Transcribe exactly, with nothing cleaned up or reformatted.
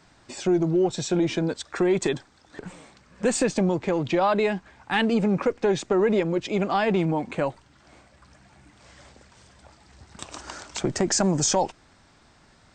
through the water solution that's created. This system will kill Giardia and even Cryptosporidium, which even iodine won't kill. So we take some of the salt